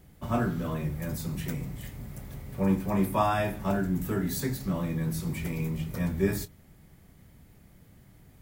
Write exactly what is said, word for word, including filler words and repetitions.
one hundred million and some change. twenty twenty-five, one hundred thirty-six million and some change, and this